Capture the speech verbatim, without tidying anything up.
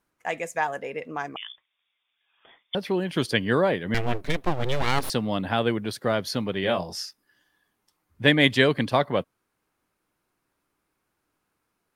I guess, validate it in my mind. That's really interesting. You're right. I mean, when people, when you ask someone how they would describe somebody else, they may joke and talk about